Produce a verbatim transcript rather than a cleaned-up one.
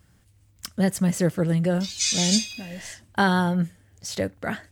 That's my surfer lingo, Len. Nice. Um, stoked, brah.